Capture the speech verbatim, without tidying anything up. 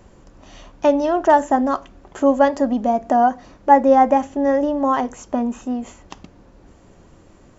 and new drugs are not proven to be better but they are definitely more expensive